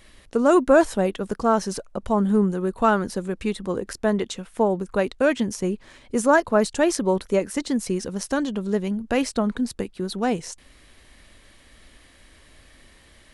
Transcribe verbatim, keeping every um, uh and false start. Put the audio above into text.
The low birth rate of the classes upon whom the requirements of reputable expenditure fall with great urgency is likewise traceable to the exigencies of a standard of living based on conspicuous waste.